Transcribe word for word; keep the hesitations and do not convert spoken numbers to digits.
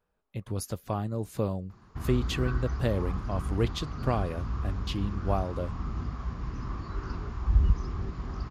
It was the final film featuring the pairing of Richard Pryor and Gene Wilder.